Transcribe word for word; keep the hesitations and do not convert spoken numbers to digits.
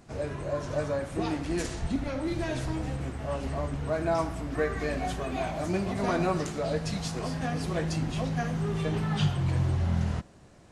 As, as, as I freely give. You got, where you guys from? Um, um, right now I'm from Great Bend. That's where I'm at. I'm going to give you my number because I teach this. Okay. That's what I teach. Okay. Okay. Okay.